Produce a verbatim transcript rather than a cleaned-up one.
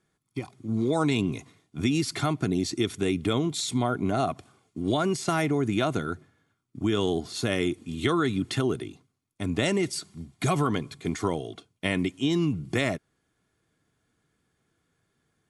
Yeah. Warning these companies, if they don't smarten up, one side or the other will say, you're a utility. And then it's government controlled and in bed.